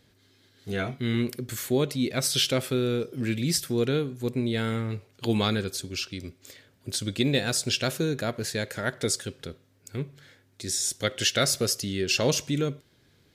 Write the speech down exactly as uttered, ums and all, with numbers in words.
Ja. Bevor die erste Staffel released wurde, wurden ja Romane dazu geschrieben. Und zu Beginn der ersten Staffel gab es ja Charakterskripte. Ja? Das ist praktisch das, was die Schauspieler